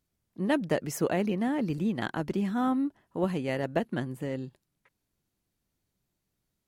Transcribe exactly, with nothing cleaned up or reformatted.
نبدأ بسؤالنا للينا أبراهام وهي ربة منزل.